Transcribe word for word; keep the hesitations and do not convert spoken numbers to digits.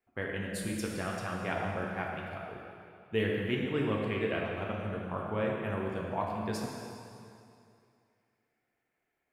Marriott Suites of downtown Gatlinburg have me covered. They are conveniently located at eleven hundred Parkway and are within walking distance